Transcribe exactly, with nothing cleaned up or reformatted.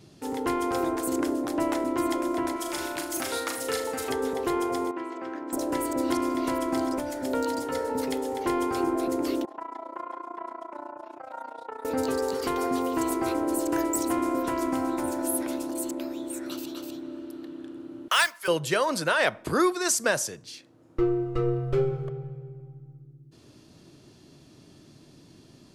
Phil Jones, and I approve this message.